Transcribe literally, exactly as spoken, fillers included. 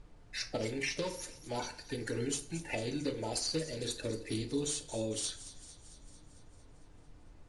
Sprengstoff macht den größten Teil der Masse eines Torpedos aus.